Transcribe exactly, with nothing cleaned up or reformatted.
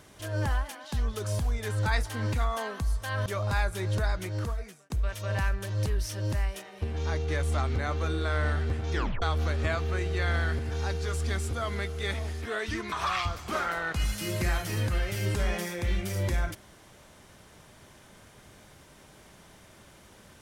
You look sweet as ice cream cones. Your eyes, they drive me crazy. But, but I'm Medusa, baby. I guess I'll never learn. I'll forever yearn. I just can't stomach it. Girl, you my heartburn. You got me crazy. You got me